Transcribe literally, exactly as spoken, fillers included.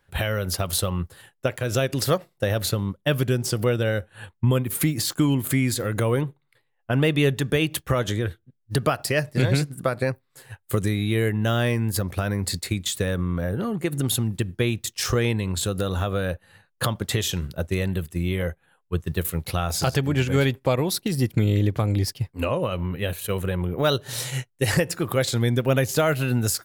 parents have some that kind of they have some evidence of where their money fee, school fees are going, and maybe a debate project debate yeah, mm-hmm. debate, yeah? For the year nines. I'm planning to teach them uh, no give them some debate training, so they'll have a competition at the end of the year with the different classes. А ты будешь говорить по-русски с детьми или по-английски? No, I'm yeah, so over them. Well, it's a good question. I mean, when I started in this